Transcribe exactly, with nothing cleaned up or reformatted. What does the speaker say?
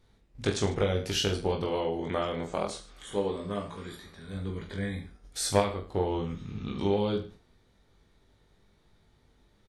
da ćemo preneti šest bodova u narednu fazu. Slobodan dan koristite, jedan dobar trening. Svakako, ovo je